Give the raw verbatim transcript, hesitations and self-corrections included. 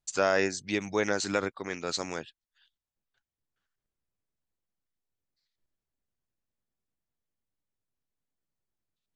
Esta es bien buena, se la recomiendo a Samuel.